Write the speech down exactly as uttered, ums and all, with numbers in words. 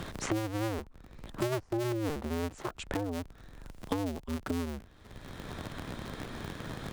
Save you! Who would find me with such power? All are gone.